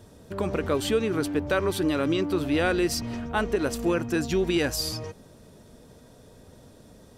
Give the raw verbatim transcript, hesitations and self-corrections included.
Con precaución y respetar los señalamientos viales ante las fuertes lluvias.